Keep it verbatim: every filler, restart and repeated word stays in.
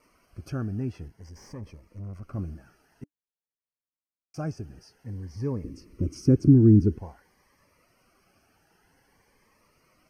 Determination is essential in overcoming them. Decisiveness and resilience that sets Marines apart.